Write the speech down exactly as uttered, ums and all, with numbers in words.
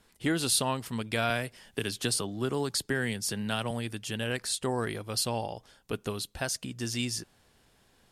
Here's a song from a guy that is just a little experienced in not only the genetic story of us all, but those pesky diseases.